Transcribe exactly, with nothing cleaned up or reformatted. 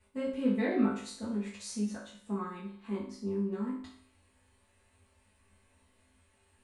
They appear very much astonished to see such a fine, handsome young knight.